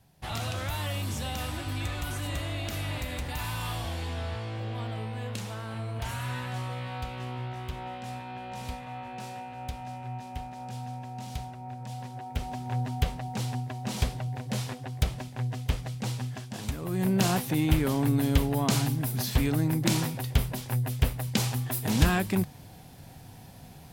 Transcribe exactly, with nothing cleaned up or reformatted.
The only one who's feeling beat, and I can